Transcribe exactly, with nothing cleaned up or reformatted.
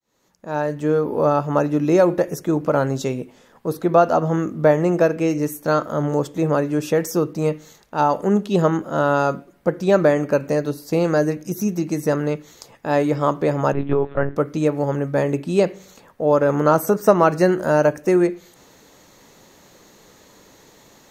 जो हमारी जो लेआउट है इसके ऊपर आनी चाहिए। उसके बाद अब हम बैंडिंग करके, जिस तरह मोस्टली हमारी जो शेड्स होती हैं आ, उनकी हम पट्टियां बैंड करते हैं, तो सेम एज इट इसी तरीके से हमने यहाँ पे हमारी जो फ्रंट पट्टी है वो हमने बैंड की है और मुनासिब सा मार्जिन रखते हुए